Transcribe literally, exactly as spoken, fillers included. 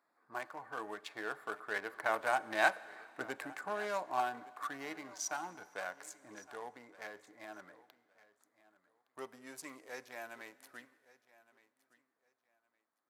Michael Hurwitz here for Creative Cow dot net with a tutorial on creating sound effects in Adobe Edge Animate. We'll be using Edge Animate three